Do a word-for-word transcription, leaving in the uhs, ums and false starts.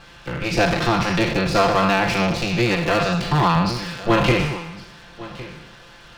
He's had to contradict himself on national T V a dozen times when he...